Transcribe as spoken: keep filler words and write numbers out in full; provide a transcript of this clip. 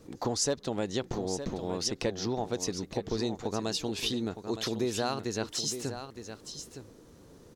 concept, on va dire, pour, concept, pour va ces quatre jours, en fait, c'est de vous proposer jours, une programmation en fait, de films autour des arts, des artistes. Des arts, des artistes.